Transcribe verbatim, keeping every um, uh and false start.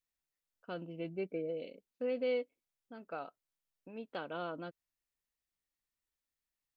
感じで出て、それで、なんか、見たら、なんか